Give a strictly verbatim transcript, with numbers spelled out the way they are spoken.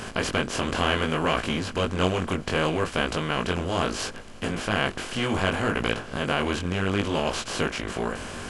I spent some time in the Rockies, but no one could tell where Phantom Mountain was. In fact, few had heard of it, and I was nearly lost searching for it.